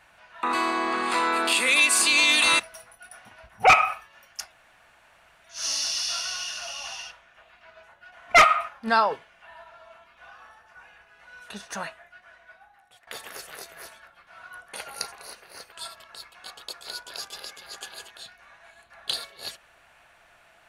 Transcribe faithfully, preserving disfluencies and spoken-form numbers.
No. Get a toy.